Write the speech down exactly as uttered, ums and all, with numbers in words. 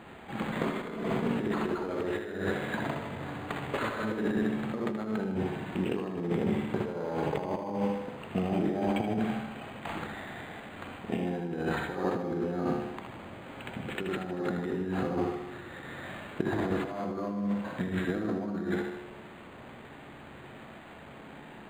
And if you ever wondered